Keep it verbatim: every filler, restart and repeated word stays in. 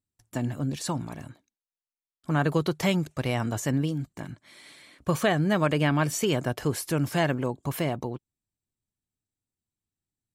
natten under sommaren. Hon hade gått och tänkt på det ända sedan vintern. På Skänne var det gammal sed att hustrun själv låg på fäbod.